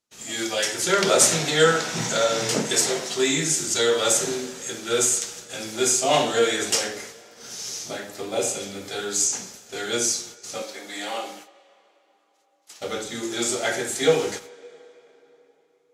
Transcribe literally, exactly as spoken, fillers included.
You like, is there a lesson here? Uh, is there, please, is there a lesson in this? And this song really is like, like the lesson that there's, there is something beyond. But you, I can feel the